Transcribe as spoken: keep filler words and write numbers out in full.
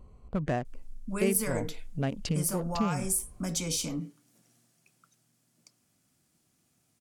Quebec, Wizard April nineteen fourteen. Is a wise magician.